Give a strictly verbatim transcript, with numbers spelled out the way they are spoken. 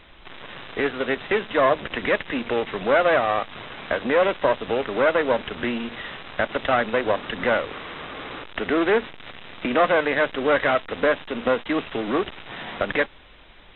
is that it's his job to get people from where they are as near as possible to where they want to be at the time they want to go. To do this, he not only has to work out the best and most useful route and get